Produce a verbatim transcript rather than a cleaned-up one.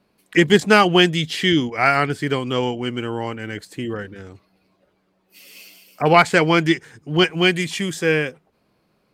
If it's not Wendy Chu, I honestly don't know what women are on N X T right now. I watched that Wendy Wendy Chu said